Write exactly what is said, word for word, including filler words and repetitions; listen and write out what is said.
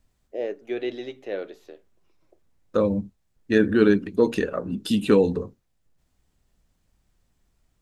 Evet, görelilik teorisi. Tamam. Gel görelim. Okey abi. iki iki oldu.